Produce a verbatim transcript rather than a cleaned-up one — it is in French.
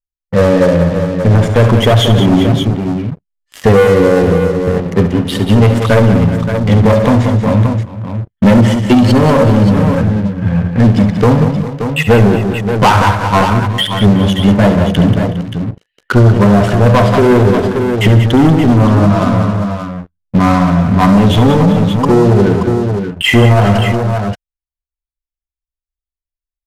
Euh, il m'a fait écouter à souligner. C'est d'une extrême importance. Même s'ils ont un dicton, tu vas le paraphraser, je ne me souviens pas exactement. Que voilà, c'est pas parce que je touche ma, ma, ma maison que tu as.